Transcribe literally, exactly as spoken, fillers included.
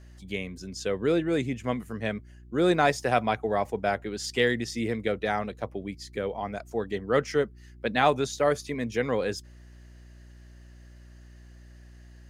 games. And so really, really huge moment from him. Really nice to have Michael Raffl back. It was scary to see him go down a couple weeks ago on that four game road trip. But now the Stars team in general is